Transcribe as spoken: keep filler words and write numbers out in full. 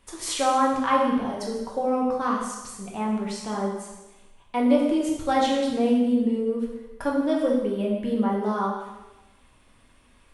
straw and ivy buds with coral clasps and amber studs. And if these pleasures may thee move, come live with me and be my love.